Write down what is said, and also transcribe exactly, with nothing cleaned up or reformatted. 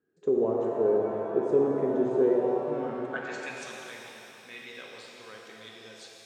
to watch for, that someone can just say, hmm, I just did something, maybe that wasn't the right thing, maybe that's